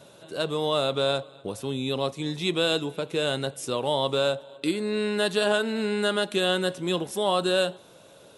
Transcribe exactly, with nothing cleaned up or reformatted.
أبوابا وسيرت الجبال فكانت سرابا إن جهنم كانت مرصادا